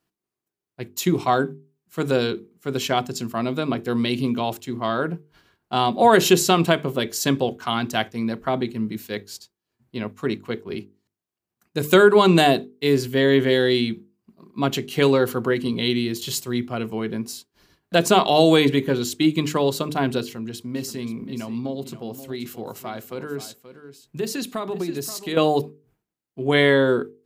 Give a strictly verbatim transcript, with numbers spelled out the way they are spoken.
like too hard for the for the shot that's in front of them. Like they're making golf too hard. Um, or it's just some type of like simple contacting that probably can be fixed, you know, pretty quickly. The third one that is very, very much a killer for breaking eighty is just three putt avoidance. That's not always because of speed control. Sometimes that's from just missing, you know, multiple three, four, five footers. This is probably the skill where